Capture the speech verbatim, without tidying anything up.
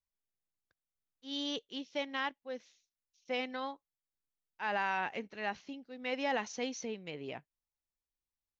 Y, y cenar, pues ceno a la, entre las cinco y media a las seis, seis y media.